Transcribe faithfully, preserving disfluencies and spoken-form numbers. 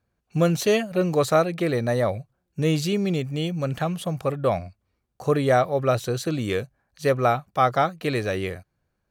मोनसे रोंग'सार गेलेनायाव नैजि मिनिटनि मोनथाम समफोर दं, घड़ीया अब्लासो सोलियो जेब्ला पाकआ गेलेजायो।